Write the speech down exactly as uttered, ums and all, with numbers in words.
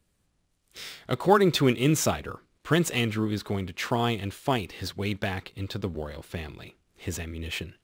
According to an insider, Prince Andrew is going to try and fight his way back into the royal family, his ammunition.